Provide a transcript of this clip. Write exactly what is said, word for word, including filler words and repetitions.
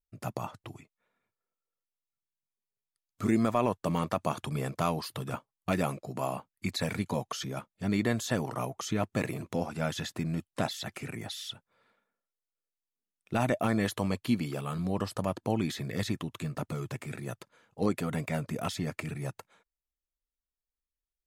tapahtui. Pyrimme valottamaan tapahtumien taustoja, ajankuvaa, itse rikoksia ja niiden seurauksia perinpohjaisesti nyt tässä kirjassa. Lähdeaineistomme kivijalan muodostavat poliisin esitutkintapöytäkirjat, oikeudenkäyntiasiakirjat,